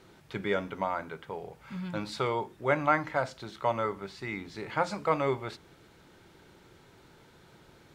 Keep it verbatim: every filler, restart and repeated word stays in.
to be undermined at all. Mm-hmm. And so when Lancaster's gone overseas, it hasn't gone overseas